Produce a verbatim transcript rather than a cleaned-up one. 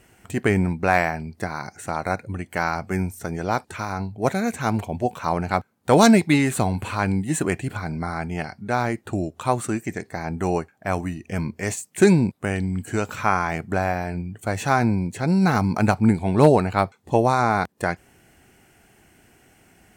ที่เป็นแบรนด์จากสหรัฐอเมริกาเป็นสัญลักษณ์ทางวัฒนธรรมของพวกเขานะครับแต่ว่าในปีสองพันยี่สิบเอ็ดที่ผ่านมาเนี่ยได้ถูกเข้าซื้อกิจการโดย แอล วี เอ็ม เอส ซึ่งเป็นเครือข่ายแบรนด์แฟชั่นชั้นนำอันดับหนึ่งของโลกนะครับเพราะว่าจาก